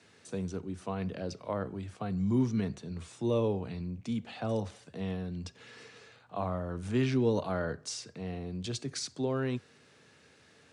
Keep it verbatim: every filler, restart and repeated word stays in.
things that we find as art. We find movement and flow and deep health and our visual arts and just exploring